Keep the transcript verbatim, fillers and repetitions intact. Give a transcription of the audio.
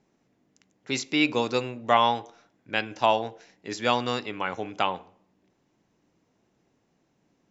Crispy Golden Brown Mantou is well known in my hometown